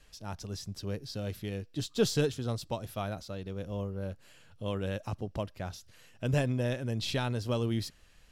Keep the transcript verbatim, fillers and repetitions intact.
how to listen to it. So if you just just search for us on Spotify, that's how you do it, or uh, or uh, Apple Podcast, and then uh, and then Shan as well, who we